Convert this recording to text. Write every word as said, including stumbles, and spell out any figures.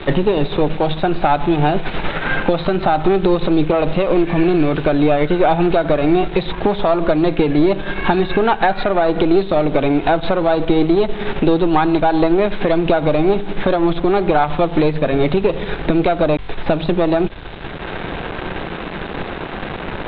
ठीक है। So question सात में है, क्वेश्चन सात में दो समीकरण थे, उनको हमने नोट कर लिया है। ठीक है, अब हम क्या करेंगे, इसको सॉल्व करने के लिए हम इसको ना एक्स और वाई के लिए सॉल्व करेंगे। एक्स और वाई के लिए दो दो मान निकाल लेंगे, फिर हम क्या करेंगे, फिर हम उसको ना ग्राफ पर प्लेस करेंगे। ठीक है, तो हम क्या करेंगे, सबसे पहले हम